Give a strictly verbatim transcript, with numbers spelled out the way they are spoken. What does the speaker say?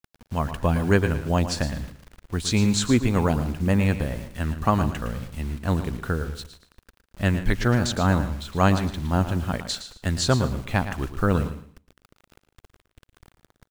marked by a rivet of white sand, were seen sweeping around many a bay and promontory in elegant curves, and picturesque islands rising to mountain heights, and some of them capped with pearly.